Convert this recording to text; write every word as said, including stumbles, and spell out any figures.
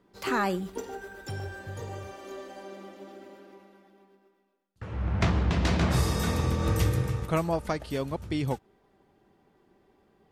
ไทยครม.ไฟเขียวงบปีหก